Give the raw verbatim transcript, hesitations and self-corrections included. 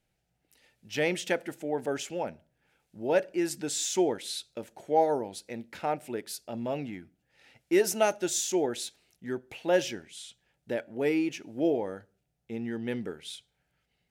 James chapter four, verse one. What is the source of quarrels and conflicts among you? Is not the source your pleasures that wage war in your members?